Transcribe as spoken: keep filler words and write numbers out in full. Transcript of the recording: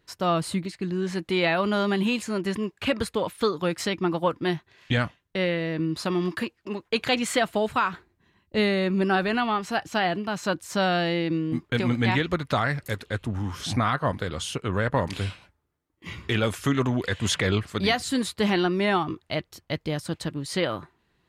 og psykiske lidelser. Det er jo noget, man hele tiden... Det er sådan en kæmpe stor, fed rygsæk, man går rundt med. Ja. Øh, som man ikke rigtig ser forfra. Øh, men når jeg vender mig om, så, så er den der. Så, så, øh, men det, men ja. hjælper det dig, at, at du snakker om det, eller rapper om det? Eller føler du, at du skal? Fordi... Jeg synes, det handler mere om, at, at det er så tabuiseret.